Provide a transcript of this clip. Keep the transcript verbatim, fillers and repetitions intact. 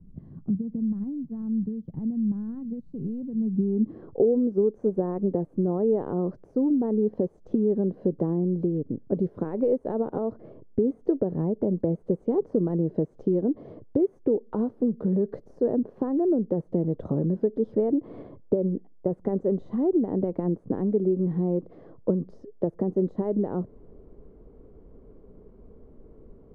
und wir gemeinsam durch eine magische Ebene gehen, um sozusagen das Neue auch zu manifestieren für dein Leben. Und die Frage ist aber auch, bist du bereit, dein bestes Jahr zu manifestieren? Bist du offen, Glück zu empfangen und dass deine Träume wirklich werden? Denn das ganz Entscheidende an der ganzen Angelegenheit und das ganz Entscheidende auch